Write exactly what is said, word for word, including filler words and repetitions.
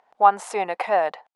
One soon occurred.